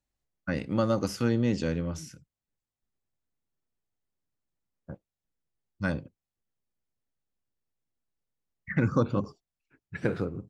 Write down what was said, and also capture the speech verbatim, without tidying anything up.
はい。まあなんかそういうイメージあります。はい。なるほど。なるほど。